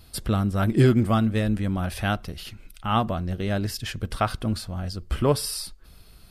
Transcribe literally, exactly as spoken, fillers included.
Plan sagen, irgendwann werden wir mal fertig. Aber eine realistische Betrachtungsweise plus